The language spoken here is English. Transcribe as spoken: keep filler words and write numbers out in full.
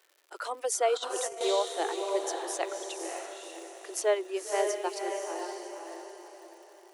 A conversation between the author and the principal secretary concerning the affairs of that empire.